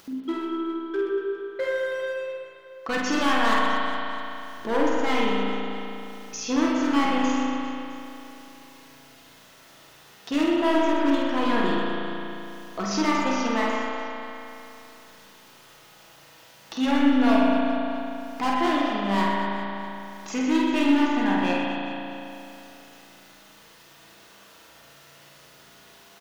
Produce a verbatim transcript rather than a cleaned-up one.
こちらは防災下妻です。現場作り課よりお知らせします。気温の高い日が続いていますので